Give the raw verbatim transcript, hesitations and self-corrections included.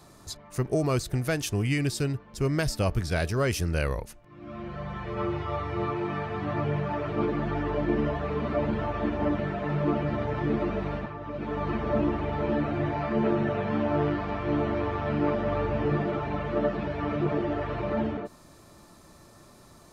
from almost conventional unison to a messed up exaggeration thereof.